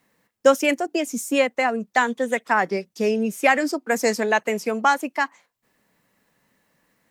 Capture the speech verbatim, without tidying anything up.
doscientos diecisiete habitantes de calle que iniciaron su proceso en la atención básica